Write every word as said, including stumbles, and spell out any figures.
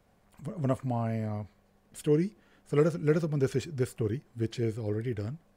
one of my uh, story. So let us let us open this this story, which is already done.